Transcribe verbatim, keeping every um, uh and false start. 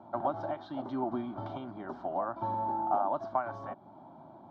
Let's actually do what we came here for. Uh, let's find a stand.